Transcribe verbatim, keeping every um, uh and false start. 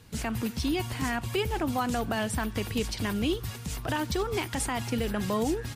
កម្ពុជាថាពានរង្វាន់ Nobel សន្តិភាពឆ្នាំនេះផ្ដល់ជូនអ្នកកាសែតជាលើកដំបូង